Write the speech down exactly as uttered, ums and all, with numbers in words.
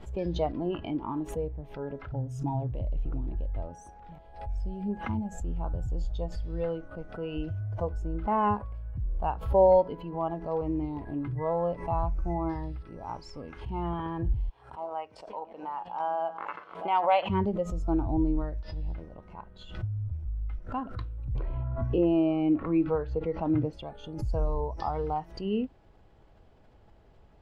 skin gently, and honestly I prefer to pull a smaller bit if you want to get those. So you can kind of see how this is just really quickly coaxing back that fold. If you want to go in there and roll it back more, you absolutely can. I like to open that up. Now right-handed, this is going to only work, we have a little catch. Got it. In reverse if you're coming this direction. So our lefty